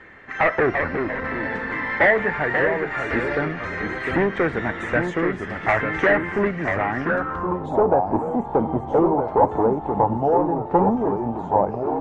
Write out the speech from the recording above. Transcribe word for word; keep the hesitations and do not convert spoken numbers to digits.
are open. All the hydraulic systems, filters and accessories are carefully designed so that the system is able to operate for more than ten years in the soil.